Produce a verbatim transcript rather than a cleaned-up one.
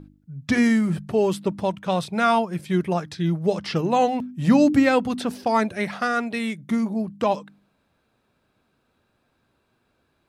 do pause the podcast now if you'd like to watch along. You'll be able to find a handy Google Doc